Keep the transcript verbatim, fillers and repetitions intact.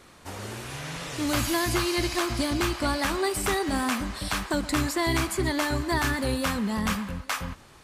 ငွေဖလားကြီးတဲ့တစ်ခေါက်ပြန်ပြီးကွာလောင်းလိုက်စမ်းပါဟောက်ထူးစားတဲ့ချစ်နှလုံးသားတွေရောက်လာ